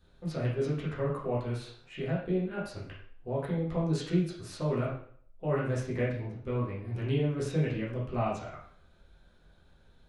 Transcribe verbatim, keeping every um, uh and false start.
Once I had visited her quarters, she had been absent, walking upon the streets with Sola, or investigating the building in the near vicinity of the plaza.